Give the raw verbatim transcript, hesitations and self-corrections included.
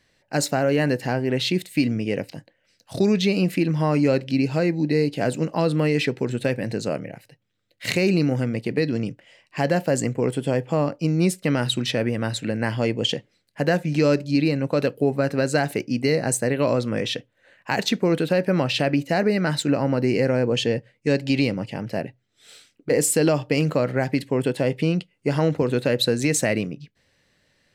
از فرایند تغییر شیفت فیلم میگرفتن. خروجی این فیلم ها یادگیری هایی بوده که از اون آزمایش و پروتوتایپ انتظار میرفته. خیلی مهمه که بدونیم هدف از این پروتوتایپ ها این نیست که محصول شبیه محصول نهایی باشه. هدف یادگیری نکات قوت و ضعف ایده از طریق آزمایشه. هرچی پروتوتایپ ما شبیه تر به محصول آماده ای ارائه باشه، یادگیری ما کمتره. به اصطلاح به این کار رپید پروتوتایپینگ یا همون پروتوتایپ سازی سریع میگیم.